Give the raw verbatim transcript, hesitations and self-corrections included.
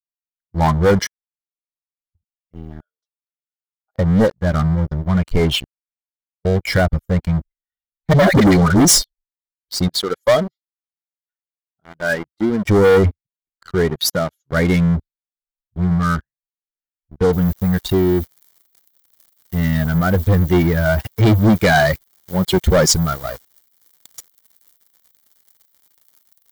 long road trip. And I admit that on more than one occasion, the old trap of thinking, hey, I can do one of these. Seems sort of fun. And I do enjoy creative stuff, writing, humor, building a thing or two. And I might have been the uh, A V guy once or twice in my life.